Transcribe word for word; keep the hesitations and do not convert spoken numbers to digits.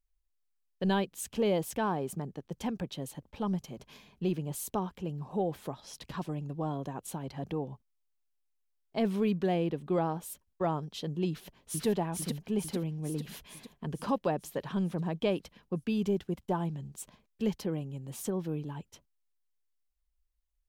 The night's clear skies meant that the temperatures had plummeted, leaving a sparkling hoarfrost covering the world outside her door. Every blade of grass, branch and leaf stood out in glittering relief, and the cobwebs that hung from her gate were beaded with diamonds, glittering in the silvery light.